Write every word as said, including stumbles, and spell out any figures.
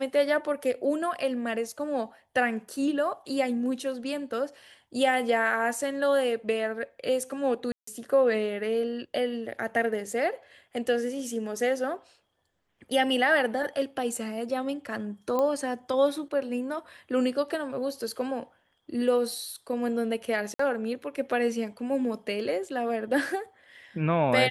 allá porque uno, el mar es como tranquilo y hay muchos vientos y allá hacen lo de ver, es como turístico ver el, el atardecer, entonces hicimos eso. Y a mí la verdad el paisaje allá me encantó, o sea, todo súper lindo. Lo único que no me gustó es como los, como en donde quedarse a dormir porque parecían como moteles, la verdad. No, Pero